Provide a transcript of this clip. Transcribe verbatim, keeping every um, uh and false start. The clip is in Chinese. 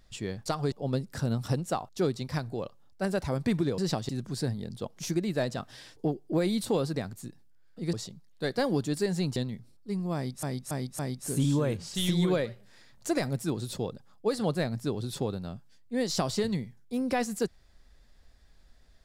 学章回，我们可能很早就已经看过了，但是在台湾并不流行，小其实不是很严重。举个例子来讲，我唯一错的是两个字，一个行，对，但是我觉得这件事情简女，另外一个一个一个 C 位 C 位这两个字我是错的。为什么这两个字我是错的呢？因为小仙女应该是这